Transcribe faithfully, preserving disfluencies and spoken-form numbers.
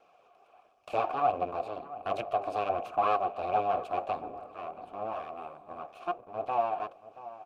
기억하고 있는 거지. 아직도 그 사람을 좋아하고 있다 이런 건 절대 안 해요. 정말 안 해요. 뭔가 첫 무대